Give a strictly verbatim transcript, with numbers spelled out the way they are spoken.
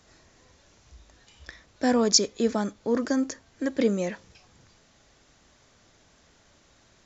пародия иван ургант например